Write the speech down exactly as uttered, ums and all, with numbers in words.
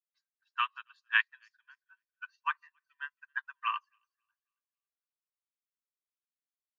bestaat uit de strijkinstrumenten, de slaginstrumenten en de blaasinstrumenten.